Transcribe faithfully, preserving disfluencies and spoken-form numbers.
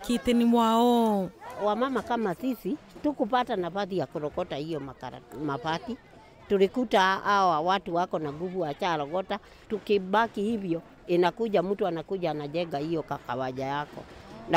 Kitini mwao. Wamama kama sisi tukupata nafasi ya kurokota hiyo mabati. Tulikuta hawa watu wako na nguvu acharogota. Tukibaki hivyo inakuja mtu anakuja anajenga hiyo kakawaja yako.